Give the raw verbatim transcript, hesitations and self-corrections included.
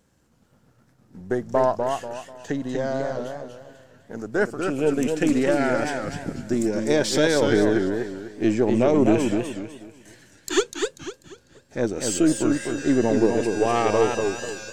big box, T D Is. And the differences in these T D Is, the uh, S L here, is you'll notice has a super, even on little wide open.